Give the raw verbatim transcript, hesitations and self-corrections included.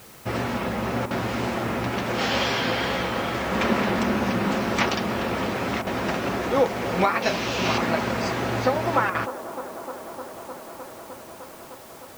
哟，妈的，妈的，什么嘛？